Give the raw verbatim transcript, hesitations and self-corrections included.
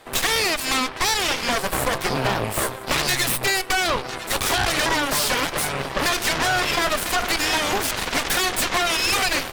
came my own motherfucking mouth. My nigga Steve-O, you call your own shots. Make your own motherfucking moves. You come to earn money.